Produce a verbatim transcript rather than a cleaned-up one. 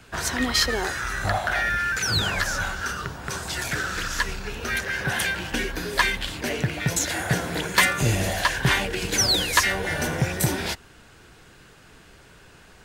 Turn that shit up.